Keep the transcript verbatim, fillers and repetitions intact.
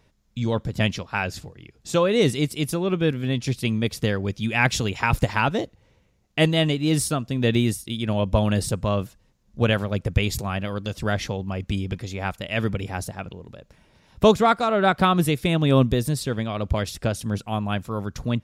your potential has for you. So it is. It's it's a little bit of an interesting mix there with you actually have to have it, and then it is something that is, you know, a bonus above whatever like the baseline or the threshold might be, because you have to, everybody has to have it a little bit. Folks, rock auto dot com is a family-owned business serving auto parts to customers online for over twenty